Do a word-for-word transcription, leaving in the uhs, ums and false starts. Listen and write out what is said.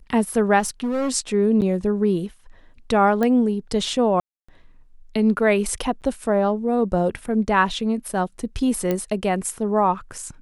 As the rescuers drew near the reef, Darling leaped ashore, and Grace kept the frail rowboat from dashing itself to pieces against the rocks.